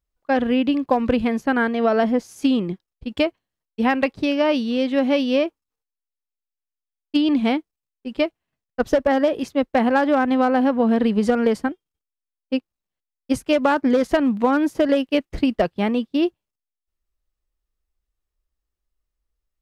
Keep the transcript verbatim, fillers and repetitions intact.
का reading comprehension आने वाला है सीन, ठीक है, ध्यान रखिएगा। ये जो है ये सीन है, ठीक है। सबसे पहले इसमें पहला जो आने वाला है वो है रिवीजन लेसन, ठीक। इसके बाद लेसन वन से लेके थ्री तक, यानी कि